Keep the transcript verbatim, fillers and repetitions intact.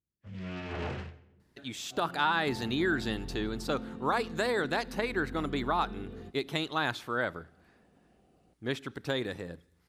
You stuck eyes and ears into, and so right there, that tater is going to be rotten. It can't last forever. Mister Potato Head.